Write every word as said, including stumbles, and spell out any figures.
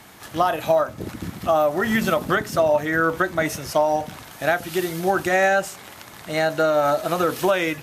light it hard. Uh, we're using a brick saw here, brick mason saw, and after getting more gas and uh, another blade,